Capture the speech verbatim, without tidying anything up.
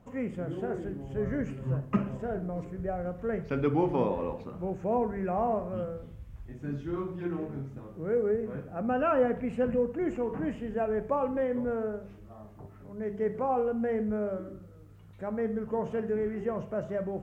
Oui, ça, ça c'est juste. Ça, je m'en suis bien rappelé. Celle de Beaufort, alors, ça. Beaufort, lui, là. Euh... Et ça se joue au violon, comme ça. Oui, oui. Ouais. À Manin, et puis celle d'Autlus, Autlus, ils n'avaient pas le même... Euh... On n'était pas le même... Euh... Quand même, le conseil de révision se passait à Beaufort.